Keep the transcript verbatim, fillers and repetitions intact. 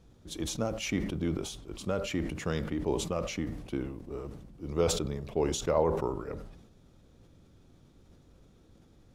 It's, it's not cheap to do this. It's not cheap to train people. It's not cheap to uh, invest in the Employee Scholar Program.